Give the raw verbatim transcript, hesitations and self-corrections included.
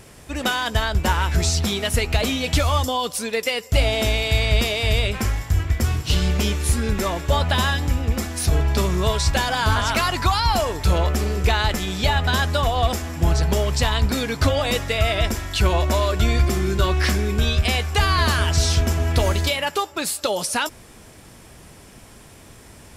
車なんだ不思議な世界へ今日も連れてって秘密のボタンそっと押したらマジカルゴーとんがり山ともじゃもジャングル越えて恐竜の国へダッシュトリケラトプスとサン